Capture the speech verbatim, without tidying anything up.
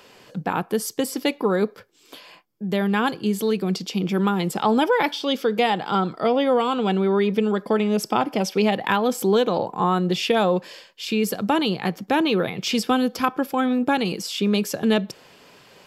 about this specific group, they're not easily going to change your minds. I'll never actually forget, um, earlier on when we were even recording this podcast, we had Alice Little on the show. She's a bunny at the Bunny Ranch. She's one of the top performing bunnies. She makes an